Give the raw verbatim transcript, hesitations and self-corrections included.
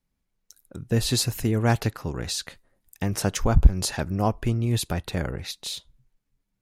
This is a theoretical risk, and such weapons have not been used by terrorists.